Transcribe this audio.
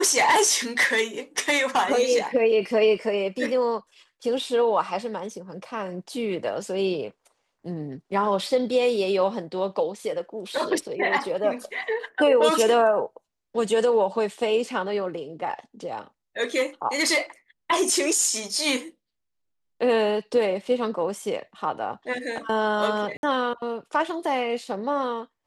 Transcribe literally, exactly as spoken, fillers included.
写爱情可以，可以玩一下。可以，可以，可以，可以。毕竟平时我还是蛮喜欢看剧的，所以，嗯，然后身边也有很多狗血的故事，所以我觉得，对，我觉得，我觉得我会非常的有灵感，这样。OK， 那就是爱情喜剧。呃，对，非常狗血。好的，嗯、呃， okay. 那发生在什么